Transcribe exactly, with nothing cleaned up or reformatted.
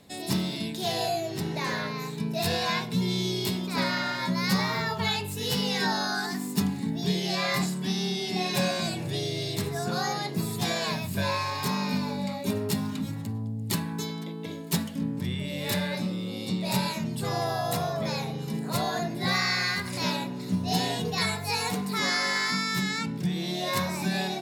Die Kinder der Kita Laurentius, wir spielen, wie's uns gefällt. Wir lieben toben und lachen den ganzen Tag. Wir sind